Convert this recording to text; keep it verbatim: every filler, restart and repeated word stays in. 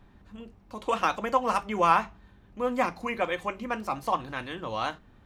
มึงโทรหาก็ไม่ต้องรับดิวะมึงอยากคุยกับไอ้คนที่มันสัมสอนขนาดนั้นเหรอวะ